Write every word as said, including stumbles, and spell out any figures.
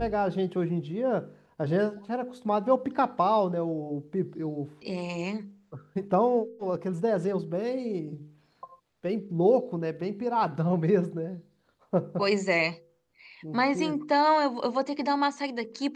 pegar a gente hoje em dia, a gente era acostumado a ver o pica-pau, né? O, pi- o, É. então, aqueles desenhos bem, bem louco, né? Bem piradão mesmo, né? Pois é. Mas Porque, então eu, eu vou ter que dar uma saída aqui,